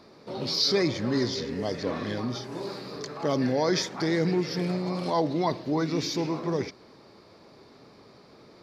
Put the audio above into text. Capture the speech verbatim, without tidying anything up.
uns seis meses, mais ou menos, para nós termos um, alguma coisa sobre o projeto.